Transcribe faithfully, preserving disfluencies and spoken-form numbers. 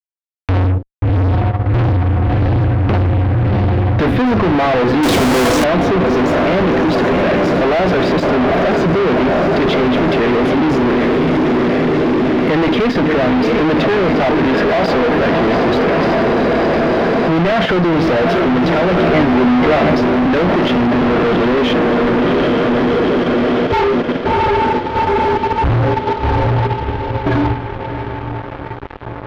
The physical models used for both sound synthesis and acoustic effects allows our system the flexibility to change materials easily. In the case of drums, the material properties also affect the acoustics. We now show the results for metallic and wooden drums. Note the change in the reverberation.